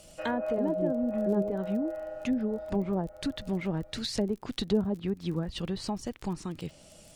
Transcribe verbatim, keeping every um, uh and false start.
Interview. L'interview du jour. Bonjour à toutes, bonjour à tous à l'écoute de Radio Diois sur le cent sept point cinq F M.